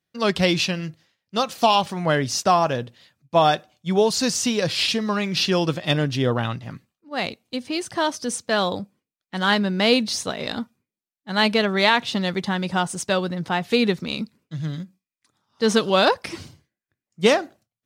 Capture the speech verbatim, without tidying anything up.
location, not far from where he started, but you also see a shimmering shield of energy around him. Wait, if he's cast a spell and I'm a mage slayer and I get a reaction every time he casts a spell within five feet of me, mm-hmm. does it work? Yeah.